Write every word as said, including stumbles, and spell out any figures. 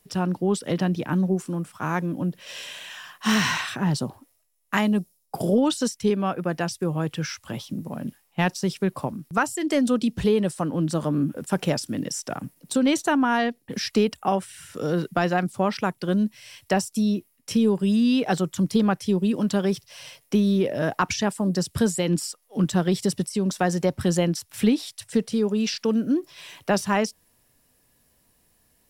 Eltern, Großeltern, die anrufen und fragen. Und also ein großes Thema, über das wir heute sprechen wollen. Herzlich willkommen. Was sind denn so die Pläne von unserem Verkehrsminister? Zunächst einmal steht auf, äh, bei seinem Vorschlag drin, dass die Theorie, also zum Thema Theorieunterricht, die äh, Abschaffung des Präsenzunterrichtes bzw. der Präsenzpflicht für Theoriestunden. Das heißt,